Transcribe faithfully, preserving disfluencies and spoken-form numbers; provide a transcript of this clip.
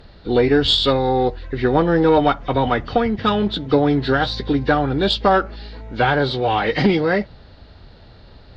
later. So if you're wondering about my, about my coin count going drastically down in this part, that is why. Anyway,